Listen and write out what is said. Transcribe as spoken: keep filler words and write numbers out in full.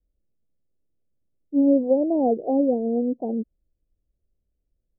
Muy buenas, ay, a mí me encanta.